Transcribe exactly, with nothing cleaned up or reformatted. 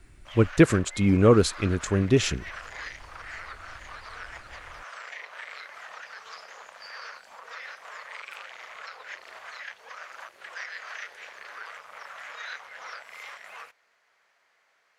What difference do you notice in its rendition?